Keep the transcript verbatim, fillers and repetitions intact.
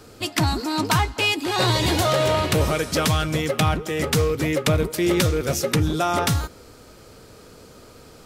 कहाँ बाटे ध्यान हो, तोहर जवानी बाटे गोरी बर्फी और रसगुल्ला।